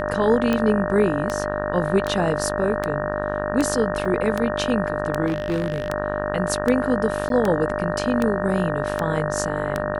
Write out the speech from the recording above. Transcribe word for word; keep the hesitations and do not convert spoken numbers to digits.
Cold evening breeze, of which I have spoken, whistled through every chink of the rude building, and sprinkled the floor with continual rain of fine sand.